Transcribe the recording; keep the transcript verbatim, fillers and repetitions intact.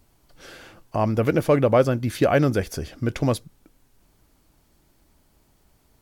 Ähm, da wird eine Folge dabei sein, die vierhunderteinundsechzig, mit Thomas